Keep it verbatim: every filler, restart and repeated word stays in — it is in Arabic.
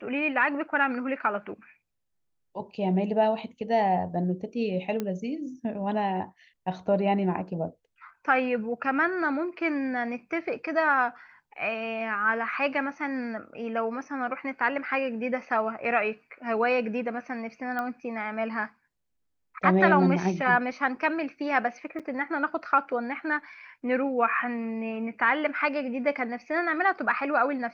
تقولي لي اللي عاجبك وانا اعمله لك على طول. اوكي، اعملي بقى واحد كده بنوتاتي حلو لذيذ وانا هختار يعني معاكي برضه. طيب وكمان ممكن نتفق كده آه، على حاجة مثلا، لو مثلا نروح نتعلم حاجة جديدة سوا، ايه رأيك؟ هواية جديدة مثلا نفسنا انا وانتي نعملها، حتى لو تمام، انا معاك مش جدا. مش هنكمل فيها، بس فكرة ان احنا ناخد خطوة ان احنا نروح ن- نتعلم حاجة جديدة كان نفسنا نعملها، تبقى حلوة قوي